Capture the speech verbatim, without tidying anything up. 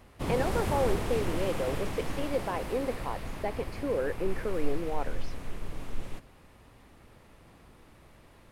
An overhaul in San Diego was succeeded by Endicott's second tour in Korean waters.